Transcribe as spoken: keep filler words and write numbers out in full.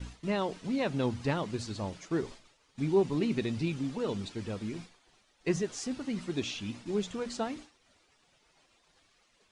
Now, we have no doubt this is all true. We will believe it, indeed we will, Mister W. Is it sympathy for the sheep you wish to excite?